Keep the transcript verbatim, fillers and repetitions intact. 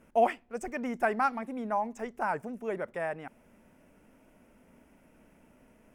โอ๊ยแล้วฉันก็ดีใจมากมั้งที่มีน้องใช้จ่ายฟุ่มเฟือยแบบแกเนี่ย